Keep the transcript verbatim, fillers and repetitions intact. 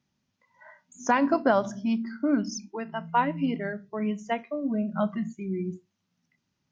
Sanko Bielski cruised with a five-hitter for his second win of the series.